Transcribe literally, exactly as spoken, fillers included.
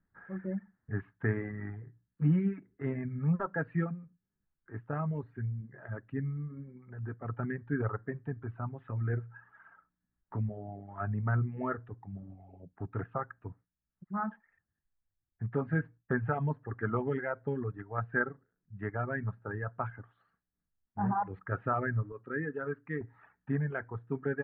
Okay. Este, y en una ocasión estábamos en, aquí en el departamento y de repente empezamos a oler como animal muerto, como putrefacto. Ajá. Entonces pensamos, porque luego el gato lo llegó a hacer, llegaba y nos traía pájaros, ¿no? Ajá. Los cazaba y nos lo traía. Ya ves que tienen la costumbre de